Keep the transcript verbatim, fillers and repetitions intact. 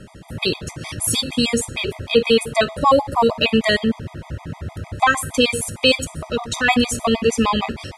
eight. C P U speed. It is the focal and the fastest speed of Chinese phone this moment.